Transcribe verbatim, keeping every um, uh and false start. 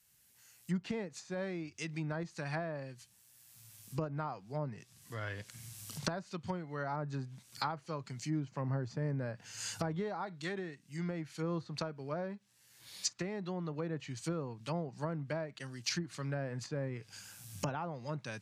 you can't say it'd be nice to have, but not want it. Right. That's the point where I just, I felt confused from her saying that. Like, yeah, I get it. You may feel some type of way. Stand on the way that you feel. Don't run back and retreat from that and say, but I don't want that,